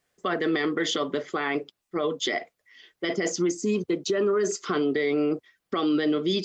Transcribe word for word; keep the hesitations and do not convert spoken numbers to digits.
by the members of the FLANK project that has received a generous funding from the Norwegian